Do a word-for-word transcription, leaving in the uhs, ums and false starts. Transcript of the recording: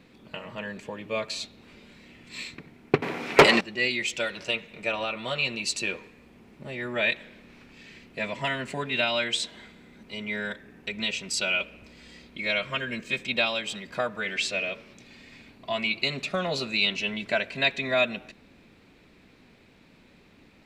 I don't know, one hundred forty bucks. End of the day, you're starting to think, you got a lot of money in these two. Well, you're right. You have one hundred forty dollars in your ignition setup. You got one hundred fifty dollars in your carburetor setup. On the internals of the engine, you've got a connecting rod and a